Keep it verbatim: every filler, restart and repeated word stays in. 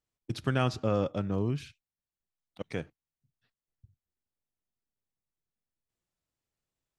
It's pronounced uh, Anoj. Okay.